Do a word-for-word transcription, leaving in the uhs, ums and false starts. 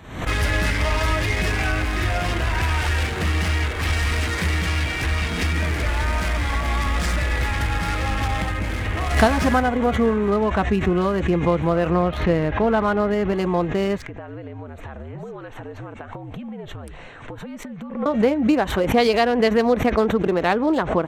Cada semana abrimos un nuevo capítulo de Tiempos Modernos eh, con la mano de Belén Montes. ¿Qué tal, Belén? Buenas tardes. Muy buenas tardes, Marta. ¿Con quién vienes hoy? Pues hoy es el turno de Viva Suecia. Llegaron desde Murcia con su primer álbum, La Fuerza